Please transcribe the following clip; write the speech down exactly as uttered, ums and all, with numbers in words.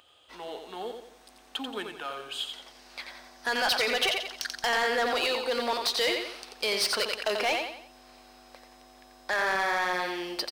naught naught to Windows. And that's pretty much it. And then what you're going to want to do is click OK. And